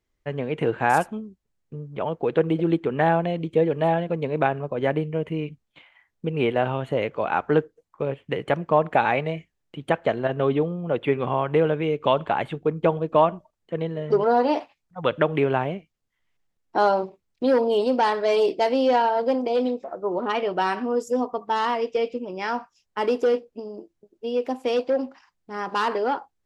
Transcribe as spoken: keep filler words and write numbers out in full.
Là những cái thứ khác, giống như cuối tuần đi du lịch chỗ nào này, đi chơi chỗ nào này. Còn những cái bạn mà có gia đình rồi thì mình nghĩ là họ sẽ có áp lực để chăm con cái này, thì chắc chắn là nội dung nói chuyện của họ đều là về con cái, xung quanh chồng với con, cho nên là Đúng rồi đấy. nó bớt đồng đều lại ấy. Ờ, mình cũng nghĩ như bạn vậy, tại vì ờ, gần đây mình có rủ hai đứa bạn hồi xưa học cấp ba đi chơi chung với nhau, à đi chơi, ừ, đi cà phê chung, là ba đứa.